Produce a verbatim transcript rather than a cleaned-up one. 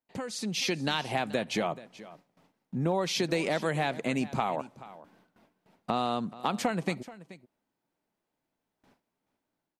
person should not have that job, nor should they ever have any power. Um, I'm trying to think.